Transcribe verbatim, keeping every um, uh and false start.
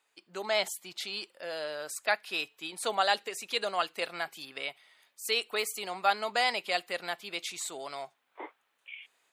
domestici, eh, scacchetti, insomma l'alte- si chiedono alternative. Se questi non vanno bene, che alternative ci sono?